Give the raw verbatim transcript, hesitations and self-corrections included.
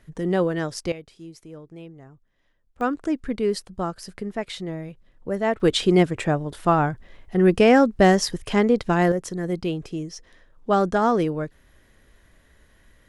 though no one else dared to use the old name now, promptly produced the box of confectionery, without which he never travelled far, and regaled Bess with candied violets and other dainties, while Dolly worked